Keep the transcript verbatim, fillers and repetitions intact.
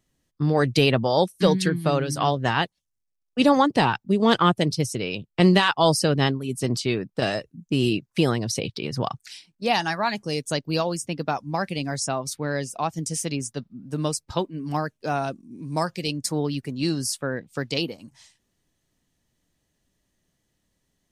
more dateable, filtered mm. photos, all of that. We don't want that. We want authenticity. And that also then leads into the the feeling of safety as well. Yeah. And ironically, it's like we always think about marketing ourselves, whereas authenticity is the, the most potent mark, uh, marketing tool you can use for, for dating.